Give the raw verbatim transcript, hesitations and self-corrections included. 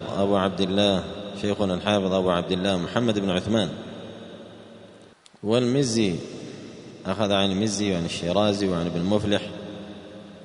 أبو عبد الله شيخنا الحافظ أبو عبد الله محمد بن عثمان. والمزي أخذ عن المزي وعن الشيرازي وعن ابن مفلح